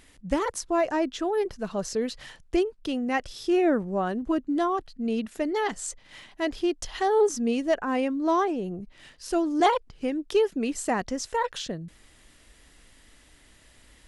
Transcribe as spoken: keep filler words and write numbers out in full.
That's why I joined the Hussars, thinking that here one would not need finesse, and he tells me that I am lying, so let him give me satisfaction."